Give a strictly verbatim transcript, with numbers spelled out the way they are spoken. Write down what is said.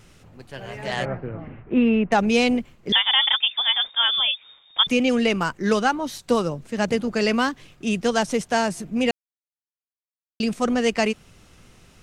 Muchas gracias. gracias. Y también tiene un lema, lo damos todo. Fíjate tú qué lema y todas estas... Mira, el informe de Caritas